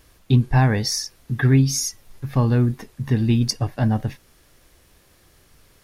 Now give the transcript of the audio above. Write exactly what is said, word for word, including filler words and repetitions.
In Paris, Greece followed the lead of another.